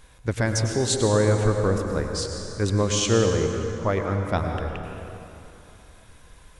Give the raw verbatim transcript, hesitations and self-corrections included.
The fanciful story of her birthplace is most surely quite unfounded.